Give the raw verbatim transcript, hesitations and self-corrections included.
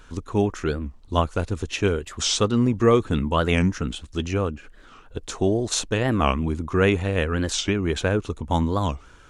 The courtroom, like that of a church, was suddenly broken by the entrance of the judge, a tall, spare man with grey hair and a serious outlook upon life.